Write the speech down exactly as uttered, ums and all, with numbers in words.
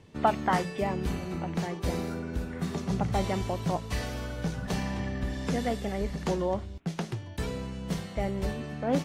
mempertajam mempertajam mempertajam foto. Kita naikin aja sepuluh dan baik